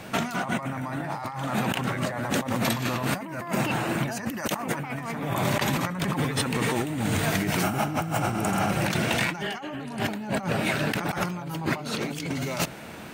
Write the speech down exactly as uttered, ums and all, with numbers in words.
apa namanya arahan ataupun rencana Pan untuk mendorong kader, ya saya tidak tahu kan ini siapa. Itu kan nanti keputusan ketua umum gitu. Nah kalau memang ternyata katakanlah nama Pak Syekh juga